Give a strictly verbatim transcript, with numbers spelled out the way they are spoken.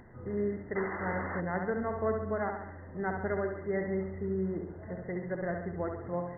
i predstavlja se nadzornog odbora. Na prvoj sjednici će se izabrati vodstvo